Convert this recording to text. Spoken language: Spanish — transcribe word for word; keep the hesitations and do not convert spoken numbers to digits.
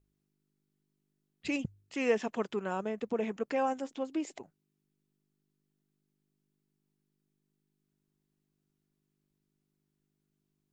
Sí, sí, desafortunadamente. Por ejemplo, ¿qué bandas tú has visto?